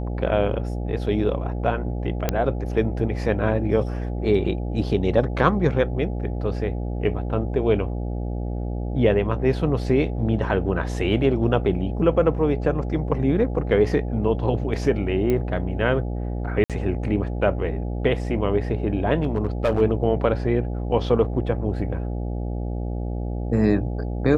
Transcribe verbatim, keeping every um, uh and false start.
épocas, eso ayuda bastante, pararte frente a un escenario eh, y generar cambios realmente, entonces es bastante bueno. Y además de eso, no sé, ¿miras alguna serie, alguna película para aprovechar los tiempos libres? Porque a veces no todo puede ser leer, caminar, a veces el clima está pésimo, a veces el ánimo no está bueno como para hacer, o solo escuchas música. Eh, veo